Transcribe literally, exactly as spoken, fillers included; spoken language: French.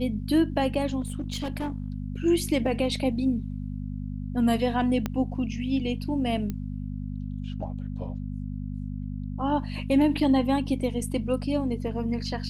deux bagages en dessous de chacun, plus les bagages cabine. On avait ramené beaucoup d'huile et tout même. Je me rappelle pas. Oh, et même qu'il y en avait un qui était resté bloqué, on était revenu le chercher.